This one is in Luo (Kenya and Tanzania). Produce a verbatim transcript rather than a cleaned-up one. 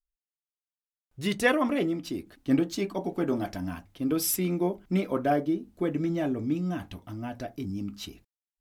Ji te romre e nyim chik, kendo chik ok okwedo ng'ato ang'ata, kendo singo ni odagi kwed minyalo mi ng'ato ang'ata e nyim chik.